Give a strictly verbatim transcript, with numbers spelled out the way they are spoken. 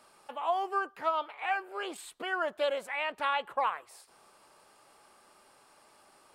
have overcome every spirit that is anti-Christ.